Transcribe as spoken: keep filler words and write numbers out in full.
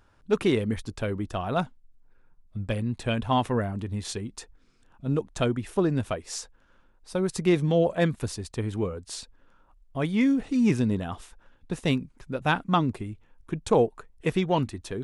"Look here, Mister Toby Tyler." And Ben turned half around in his seat and looked Toby full in the face, so as to give more emphasis to his words. "Are you heathen enough to think that that monkey could talk if he wanted to?"